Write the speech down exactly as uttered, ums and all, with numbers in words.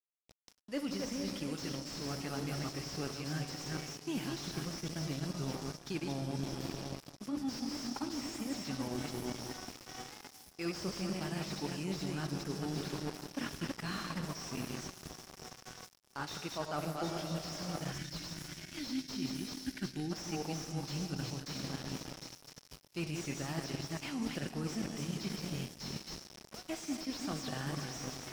Devo dizer que hoje não sou aquela mesma pessoa de antes, e acho que você também mudou. Que bom. Vamos nos conhecer de novo. Eu estou querendo parar de correr de um lado para o outro para ficar com vocês. Acho que faltava um pouquinho de saudade. E a gente acabou se confundindo na rotina. Felicidade é outra coisa bem diferente. É sentir saudades,